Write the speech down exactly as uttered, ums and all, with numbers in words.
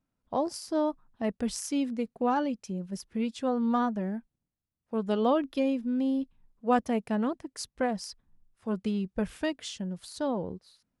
Also, I perceive the quality of a spiritual mother, for the Lord gave me what I cannot express for the perfection of souls.